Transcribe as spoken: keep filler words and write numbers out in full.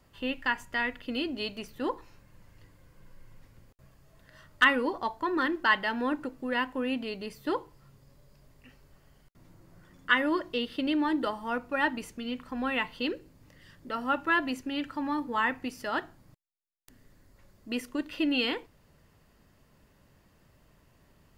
সেই কাস্টাৰ্ডখিনি দি দিছো আৰু অকমান বাদামৰ টুকুৰা কৰি দি দিছো আৰু এইখিনি মই দহৰ পৰা বিশ মিনিট সময় ৰাখিম দহৰ পৰা বিশ মিনিট সময় হোৱাৰ পিছত বিস্কুটখিনিয়ে